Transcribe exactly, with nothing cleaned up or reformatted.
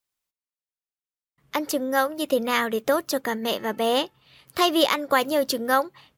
Ăn trứng ngỗng như thế nào để tốt cho cả mẹ và bé? Thay vì ăn quá nhiều trứng ngỗng,